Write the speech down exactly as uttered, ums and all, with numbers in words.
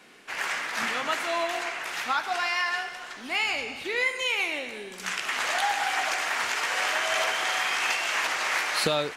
Nummer to fra Korea, Lee Hyun-il. So